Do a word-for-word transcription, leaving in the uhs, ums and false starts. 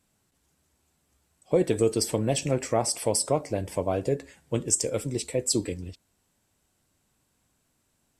Heute wird es vom National Trust for Scotland verwaltet und ist der Öffentlichkeit zugänglich.